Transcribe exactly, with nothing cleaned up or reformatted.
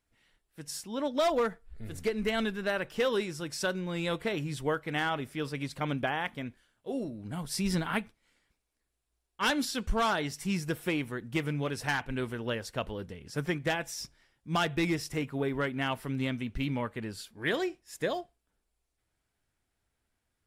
If it's a little lower, mm. if it's getting down into that Achilles, like suddenly, okay, he's working out, he feels like he's coming back, and oh no, season I. I'm surprised he's the favorite given what has happened over the last couple of days. I think that's my biggest takeaway right now from the M V P market is, really? Still?